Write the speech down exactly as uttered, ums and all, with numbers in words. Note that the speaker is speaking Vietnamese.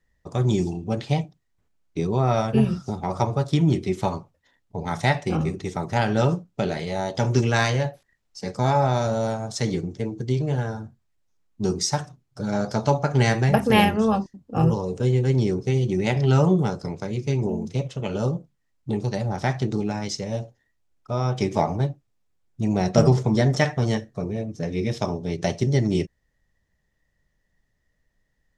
có nhiều bên khác, kiểu ờ, nó Ừ. họ không có chiếm nhiều thị phần. Còn Hòa Phát thì kiểu Ờ. thị phần khá là lớn, và lại ờ, trong tương lai á sẽ có ờ, xây dựng thêm cái tuyến ờ, đường sắt ờ, cao tốc Bắc Nam ấy, Bắc cho Nam nên đúng không? đúng Ờ. rồi, với với nhiều cái dự án lớn mà cần phải cái nguồn thép rất là lớn, nên có thể Hòa Phát trong tương lai sẽ có triển vọng ấy. Nhưng mà tôi cũng Ừ. không dám chắc đâu nha, còn cái, tại vì cái phần về tài chính doanh nghiệp